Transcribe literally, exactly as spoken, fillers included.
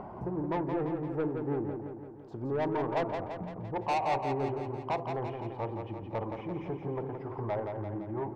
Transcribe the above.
في الموجة الزلزال تبنيها من غد بقعة قبل الشمس غادي تجي تدار ماشي مشات كما كتشوفوا معايا في الفيديو